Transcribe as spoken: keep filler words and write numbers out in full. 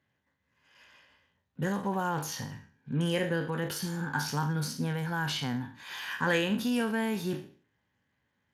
Bylo po válce. Mír byl podepsán a slavnostně vyhlášen, ale Jenkyjové ji